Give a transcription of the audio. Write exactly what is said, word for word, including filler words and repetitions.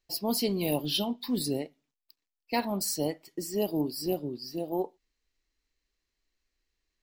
Monseigneur Jean Pouzet, quarante-sept, zéro zéro zéro